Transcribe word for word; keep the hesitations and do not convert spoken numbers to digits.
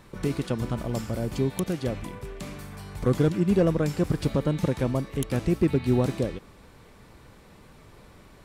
di Kecamatan Alam Barajo, Kota Jambi. Program ini dalam rangka percepatan perekaman E K T P bagi warga